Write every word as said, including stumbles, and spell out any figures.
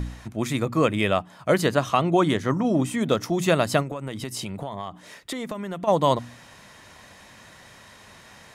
不是一个个例了，而且在韩国也是陆续的出现了相关的一些情况啊。这一方面的报道呢